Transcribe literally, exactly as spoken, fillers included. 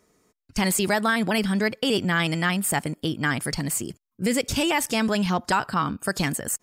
Tennessee Redline, one eight hundred eight eight nine nine seven eight nine for Tennessee. Visit k s gambling help dot com for Kansas.